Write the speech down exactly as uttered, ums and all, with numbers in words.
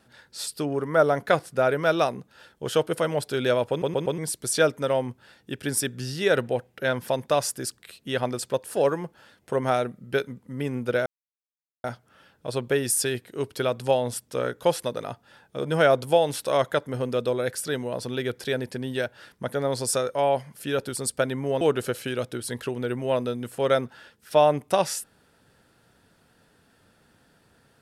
stor mellankatt däremellan. Och Shopify måste ju leva på något, speciellt när de i princip ger bort en fantastisk e-handelsplattform på de här be- mindre, alltså basic upp till advanced kostnaderna. Nu har jag advanced ökat med hundra dollar extra i månaden, så det ligger tre nittionio. Man kan nämligen säga, ja, fyra tusen spänn i månaden får du för fyra tusen kronor i månaden. Du får en fantastisk